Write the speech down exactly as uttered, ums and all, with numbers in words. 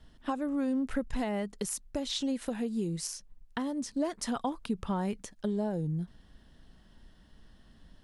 Have a room prepared especially for her use, and let her occupy it alone.